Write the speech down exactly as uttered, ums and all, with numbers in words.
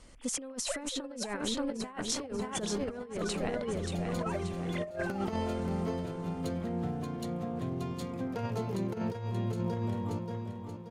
The snow was fresh on the ground, and that too was a brilliant red.